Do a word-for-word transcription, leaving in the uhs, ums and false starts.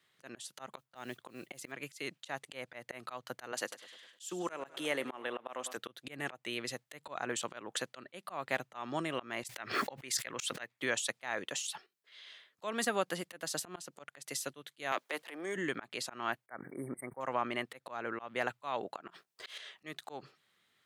käytännössä tarkoittaa nyt, kun esimerkiksi ChatGPT:n kautta tällaiset suurella kielimallilla varustetut generatiiviset tekoälysovellukset on ekaa kertaa monilla meistä opiskelussa tai työssä käytössä. Kolmisen vuotta sitten tässä samassa podcastissa tutkija Petri Myllymäki sanoi, että ihmisen korvaaminen tekoälyllä on vielä kaukana. Nyt kun